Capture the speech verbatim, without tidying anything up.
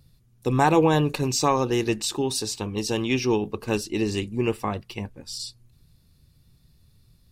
The Matawan Consolidated School System is unusual because it is a unified campus.